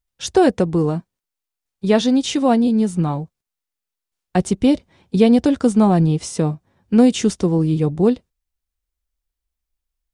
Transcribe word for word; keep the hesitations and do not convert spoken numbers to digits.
Что это было? Я же ничего о ней не знал. А теперь я не только знал о ней все, но и чувствовал ее боль.